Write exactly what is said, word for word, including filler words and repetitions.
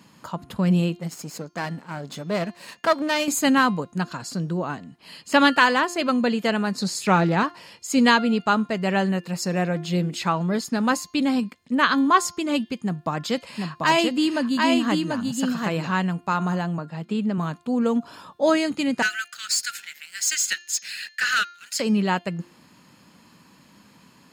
COP twenty-eight na si Sultan Al-Jaber kaugnay sa nabot na kasunduan. Samantala, sa ibang balita naman sa Australia, sinabi ni P A M Federal na Tresorero Jim Chalmers na mas pinahig na ang mas pinahigpit na budget, na budget ay di magiging ay hadlang di sa kakayahan ng pamahalang maghatid ng mga tulong o yung tinatawag cost of living assistance. Kahapon sa inilatag